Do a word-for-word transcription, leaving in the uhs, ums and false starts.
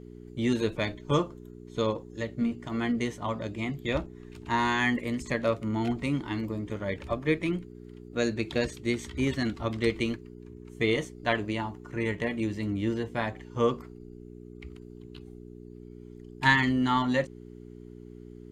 use effect hook. So let me comment this out again here, and instead of mounting I'm going to write updating. Well, because this is an updating phase that we have created using use effect hook. And now let's